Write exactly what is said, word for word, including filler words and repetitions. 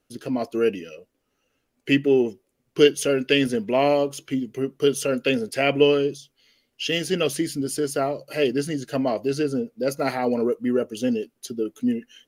to come off the radio. People put certain things in blogs. People put certain things in tabloids. She ain't seen no cease and desist out. Hey, this needs to come off. This isn't. That's not how I want to re be represented to the community,